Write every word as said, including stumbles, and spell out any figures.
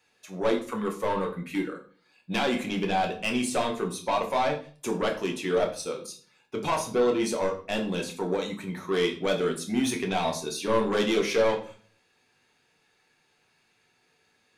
right from your phone or computer. Now you can even add any song from Spotify directly to your episodes. The possibilities are endless for what you can create, whether it's music analysis, your own radio show,